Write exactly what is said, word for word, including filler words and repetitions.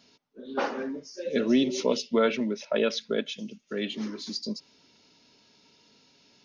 A reinforced version with higher scratch and abrasion resistance.